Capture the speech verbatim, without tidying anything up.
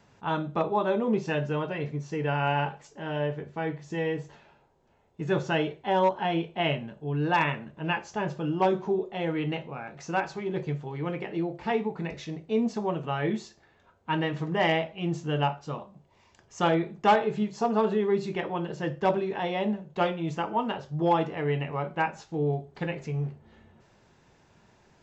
Um, but what they'll normally say to them, I don't know if you can see that, uh, if it focuses, is they'll say L A N or LAN, and that stands for local area network. So that's what you're looking for. You want to get your cable connection into one of those, and then from there into the laptop. So don't, if you sometimes you read you get one that says W A N, don't use that one. That's wide area network. That's for connecting